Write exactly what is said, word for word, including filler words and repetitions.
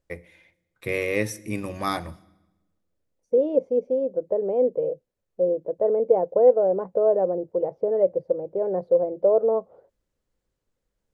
que es inhumano. Sí, sí, sí, totalmente. Eh, totalmente de acuerdo. Además, toda la manipulación a la que sometieron a sus entornos